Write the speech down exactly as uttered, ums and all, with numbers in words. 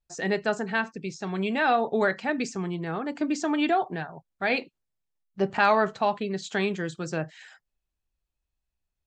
And it doesn't have to be someone you know, or it can be someone you know, and it can be someone you don't know, right? The power of talking to strangers was a